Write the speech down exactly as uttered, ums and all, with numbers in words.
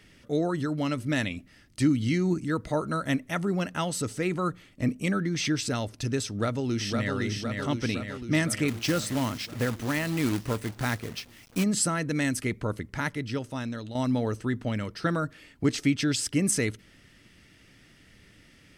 Or you're one of many. Do you, your partner, and everyone else a favor and introduce yourself to this revolutionary, revolutionary company. Revolutionary. Manscaped just launched their brand new Perfect Package. Inside the Manscaped Perfect Package, you'll find their Lawnmower three point oh trimmer, which features skin-safe